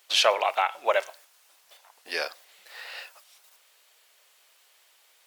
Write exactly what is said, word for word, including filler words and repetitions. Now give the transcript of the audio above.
a show like that, whatever. Yeah.